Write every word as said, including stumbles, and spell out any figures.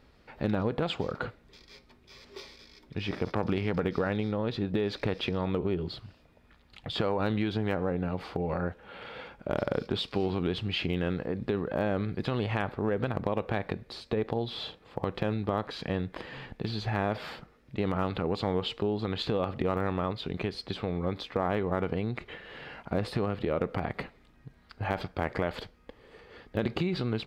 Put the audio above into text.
And now it does work. As you can probably hear by the grinding noise, it is catching on the wheels. So I'm using that right now for uh, the spools of this machine, and it, the, um, it's only half a ribbon. I bought a pack at Staples for ten bucks, and this is half the amount I was on those spools, and I still have the other amount, so in case this one runs dry or out of ink, I still have the other pack, half a pack left. Now the keys on this